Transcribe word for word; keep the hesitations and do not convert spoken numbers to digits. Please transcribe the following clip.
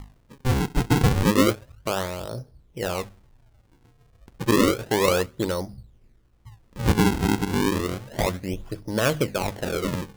Uh, yeah. Or, you know, have these just massive bathtubs